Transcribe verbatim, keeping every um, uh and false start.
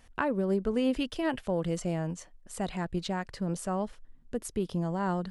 "I really believe he can't fold his hands," said Happy Jack to himself, but speaking aloud.